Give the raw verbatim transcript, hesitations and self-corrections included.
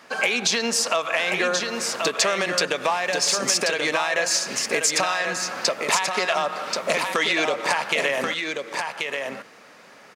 Agents of anger, Agents of determined anger, to divide us instead of unite us. Instead it's time us. to it's pack time it up and for you to pack it in. For you to pack it in.